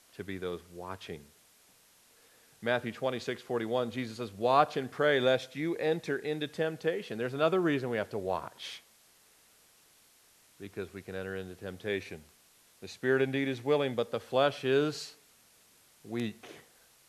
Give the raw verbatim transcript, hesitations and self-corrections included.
to be those watching. Matthew twenty-six forty-one, Jesus says, watch and pray lest you enter into temptation. There's another reason we have to watch. Because we can enter into temptation. The spirit indeed is willing, but the flesh is weak.